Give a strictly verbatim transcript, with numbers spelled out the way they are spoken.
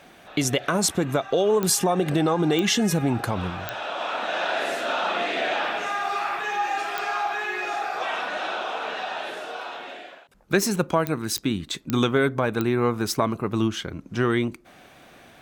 is the aspect that all of Islamic denominations have in common. This is the part of the speech delivered by the leader of the Islamic Revolution during